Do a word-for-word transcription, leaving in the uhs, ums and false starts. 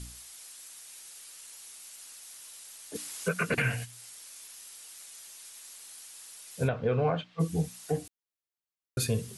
Não, eu não acho que foi por, por assim,